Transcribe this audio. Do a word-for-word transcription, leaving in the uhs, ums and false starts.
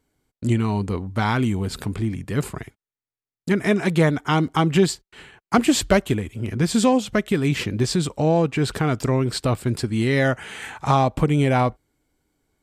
you know, the value is completely different. And and again, I'm I'm just I'm just speculating here. This is all speculation. This is all just kind of throwing stuff into the air, uh, putting it out